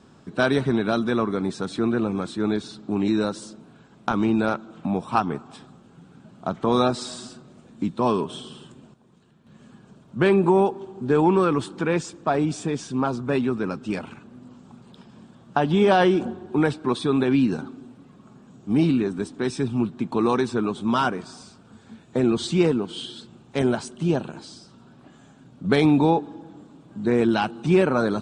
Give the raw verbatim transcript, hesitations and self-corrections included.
Secretaria General de la Organización de las Naciones Unidas, Amina Mohamed. A todas y todos. Vengo de uno de los tres países más bellos de la Tierra. Allí hay una explosión de vida, miles de especies multicolores en los mares, en los cielos, en las tierras. Vengo de la tierra de las